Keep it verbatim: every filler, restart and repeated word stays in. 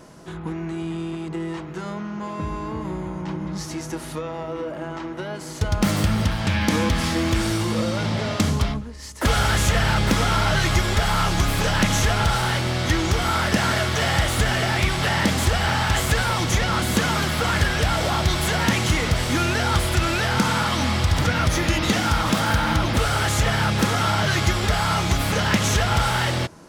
When needed the most, he's the father and the son. But to a ghost, crush and blood, you're wrong reflection. You run out of this and you mention. So just certified and no one will take it. You're lost and alone, broken in your home. Crush and blood, you're wrong reflection.